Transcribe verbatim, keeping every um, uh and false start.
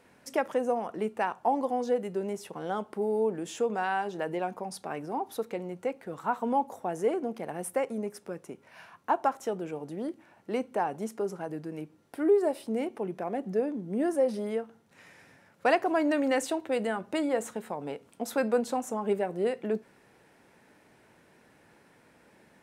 Jusqu'à présent, l'État engrangeait des données sur l'impôt, le chômage, la délinquance par exemple, sauf qu'elles n'étaient que rarement croisées, donc elles restaient inexploitées. À partir d'aujourd'hui, l'État disposera de données plus affinées pour lui permettre de mieux agir. Voilà comment une nomination peut aider un pays à se réformer. On souhaite bonne chance à Henri Verdier. Le